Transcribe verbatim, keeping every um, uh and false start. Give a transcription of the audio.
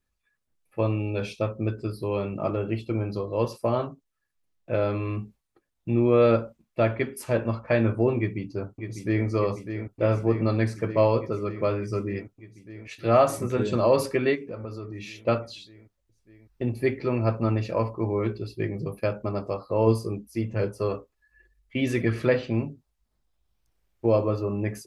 von der Stadtmitte so in alle Richtungen so rausfahren. Ähm, nur da gibt es halt noch keine Wohngebiete. Deswegen so, da wurde noch nichts gebaut. Also quasi so die Straßen sind schon ausgelegt, aber so die Stadtentwicklung hat noch nicht aufgeholt. Deswegen so fährt man einfach raus und sieht halt so riesige Flächen, wo aber so nichts